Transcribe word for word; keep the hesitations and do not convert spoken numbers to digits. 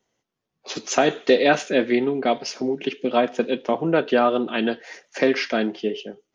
Zur Zeit der Ersterwähnung gab es vermutlich bereits seit etwa hundert Jahren eine Feldsteinkirche.